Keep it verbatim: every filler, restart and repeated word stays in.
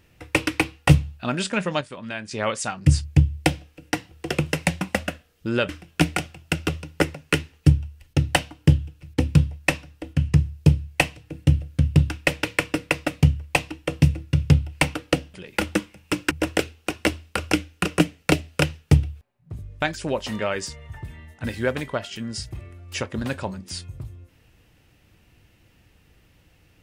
And I'm just going to throw my foot on there and see how it sounds. Love. Thanks for watching, guys. And if you have any questions, chuck them in the comments.